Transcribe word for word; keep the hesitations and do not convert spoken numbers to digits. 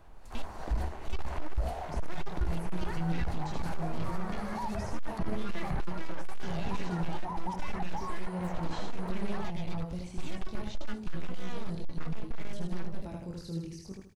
Persistenția chiar științifică de parcursul discursului.